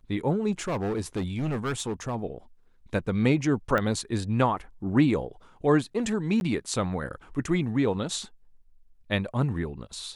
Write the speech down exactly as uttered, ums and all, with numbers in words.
The only trouble is the universal trouble, that the major premise is not real, or is intermediate somewhere between realness and unrealness.